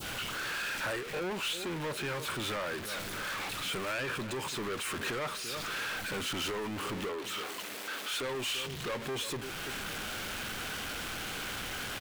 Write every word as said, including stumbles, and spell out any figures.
Hij oogste wat hij had gezaaid. Zijn eigen dochter werd verkracht en zijn zoon gedood. Zelfs de apostel